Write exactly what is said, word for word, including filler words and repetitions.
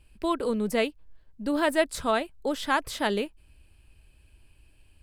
report অনুযায়ী, দুহাজার ছয় ও সাত সালে